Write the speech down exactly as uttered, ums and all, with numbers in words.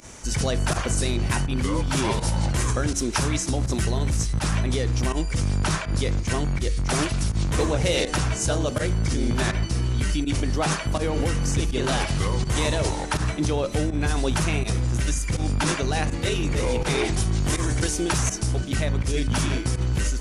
Display flapper saying Happy New Year. Burn some trees, smoke some blunts, and get drunk, get drunk, get drunk. Go ahead, celebrate tonight. You can even drop fireworks if you like. Get out, enjoy oh nine while you can, cause this will be the last day that you can. Merry Christmas, hope you have a good year. This is